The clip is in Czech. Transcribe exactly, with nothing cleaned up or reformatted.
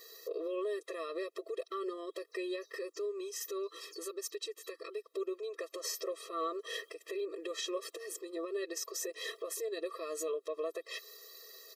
volné trávy a pokud ano, tak jak to místo zabezpečit tak, aby k podobným katastrofám, ke kterým došlo v té zmiňované diskusi, vlastně nedocházelo, Pavle. Tak